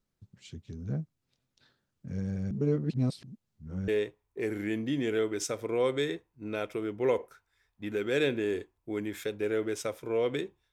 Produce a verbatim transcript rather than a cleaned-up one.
bu şekilde. Ee, böyle bir e e rendini rewɓe safroɓe natoɓe bloc ɗiɗo ɓere nde woni fedde rewɓe safroɓe